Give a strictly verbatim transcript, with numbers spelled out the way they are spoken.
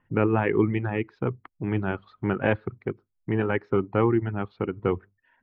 ده اللي هيقول مين هيكسب ومين هيخسر من الآخر كده. مين اللي هيكسب الدوري، مين هيخسر الدوري.